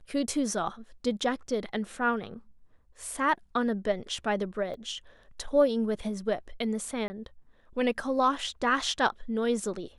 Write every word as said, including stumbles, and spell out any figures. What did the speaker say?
Kutuzov, dejected and frowning, sat on a bench by the bridge, toying with his whip in the sand, when a kalosh dashed up noisily